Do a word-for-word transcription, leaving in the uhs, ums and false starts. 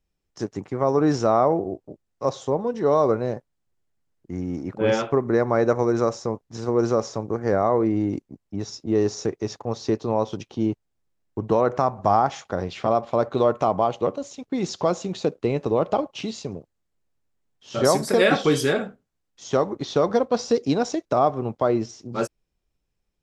Você tem que valorizar o- o- a sua mão de obra, né? E, e com esse É, problema aí da valorização, desvalorização do real e, e, esse, e esse esse conceito nosso de que o dólar tá baixo, cara. A gente fala, fala que o dólar tá baixo, o dólar tá cinco e- quase cinco e setenta, o dólar tá altíssimo. Isso tá é algo cinco, que era, é, pois isso é. é algo, isso é algo que era para ser inaceitável num país. Mas